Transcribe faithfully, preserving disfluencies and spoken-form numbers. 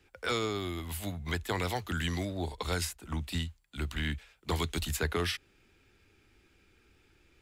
Euh, vous mettez en avant que l'humour reste l'outil le plus dans votre petite sacoche.